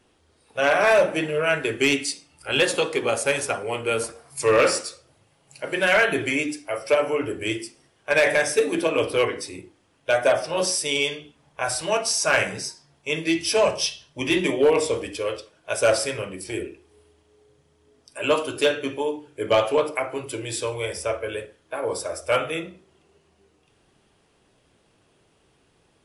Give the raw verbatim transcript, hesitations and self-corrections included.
Now, I have been around the bit, and let's talk about signs and wonders first. I've been around the bit, I've traveled a bit, and I can say with all authority that I've not seen as much signs in the church, within the walls of the church, as I've seen on the field. I love to tell people about what happened to me somewhere in Sapele. That was astounding.